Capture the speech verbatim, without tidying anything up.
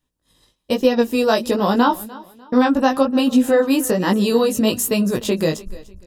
If you ever feel like you're not enough, remember that God made you for a reason, and He always makes things which are good.